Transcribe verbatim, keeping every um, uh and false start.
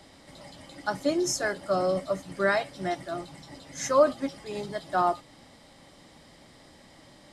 A thin circle of bright metal showed between the top